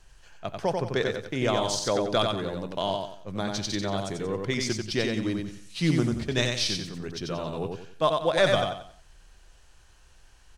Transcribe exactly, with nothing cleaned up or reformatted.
A proper bit of P R skullduggery on the part of Manchester United, or a piece of genuine human connection from Richard Arnold. But whatever.